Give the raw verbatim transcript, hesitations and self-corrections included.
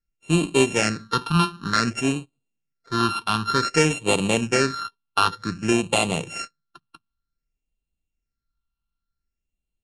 He is an ethnic Manchu whose ancestors were members of the Blue Banners.